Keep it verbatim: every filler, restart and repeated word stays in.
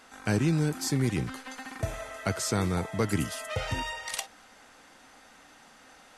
Арина Цимеринг, Оксана Багрий.